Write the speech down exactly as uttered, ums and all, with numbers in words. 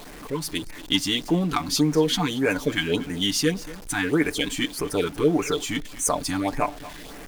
Crosby 以及工党新州上议院候选人李义先在瑞的选区所在的德伍社区扫街拉票。